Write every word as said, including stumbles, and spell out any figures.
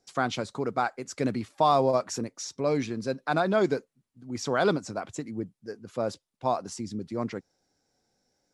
franchise quarterback, it's going to be fireworks and explosions. And and I know that we saw elements of that, particularly with the, the first part of the season with DeAndre